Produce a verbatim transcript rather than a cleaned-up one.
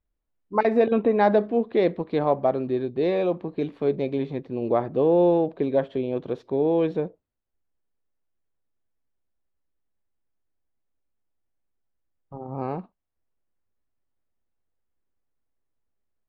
Mas ele não tem nada por quê? Porque roubaram o dinheiro dele, ou porque ele foi negligente e não guardou, ou porque ele gastou em outras coisas. Aham.